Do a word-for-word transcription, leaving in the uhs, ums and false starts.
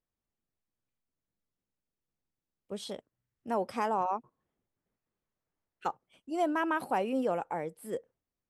不是，那我开了哦。好，因为妈妈怀孕有了儿子，